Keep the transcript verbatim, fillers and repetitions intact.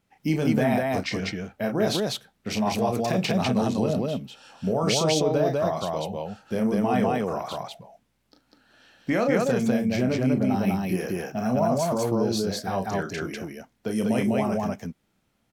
Even, Even that, that puts you, puts you at risk. At risk. There's an awful lot of tension on those limbs. limbs. More, More so, so with that, that crossbow, crossbow than with my, my old crossbow. crossbow. The other, the other thing, thing that Genevieve, Genevieve and I did, did and I want to throw this out there to you, that you might want to